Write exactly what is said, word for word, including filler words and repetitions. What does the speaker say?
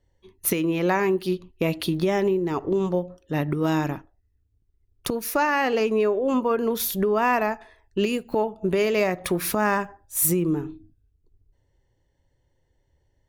zenye rangi ya kijani na umbo la duara. Tufaa lenye umbo nusu duara liko mbele ya tufaa zima.